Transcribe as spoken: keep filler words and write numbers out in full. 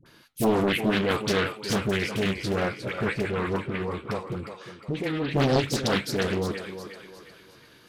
or which we work with simply akin to a, a cricket or rugby World Cup, and I think everyone kind of likes the type there,